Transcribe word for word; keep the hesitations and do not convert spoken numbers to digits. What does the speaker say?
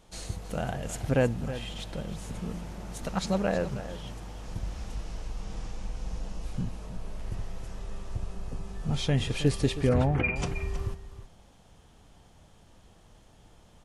To jest wredność, to jest straszna wredność. Na szczęście wszyscy śpią.